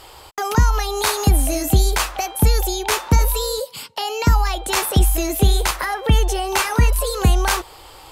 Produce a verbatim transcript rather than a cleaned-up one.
Hello, my name is Susie. That's Susie with the Z. And no, I just say Susie.